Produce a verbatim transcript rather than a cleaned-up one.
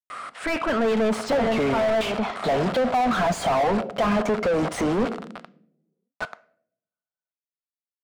Frequently they stood in parade. 你都幫下手加啲句子。